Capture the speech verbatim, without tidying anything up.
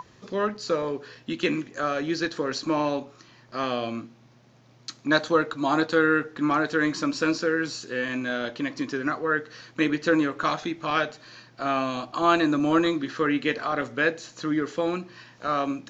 support, so you can uh, use it for a small um, network monitor, monitoring some sensors and uh, connecting to the network. Maybe turn your coffee pot uh, on in the morning before you get out of bed through your phone. Um,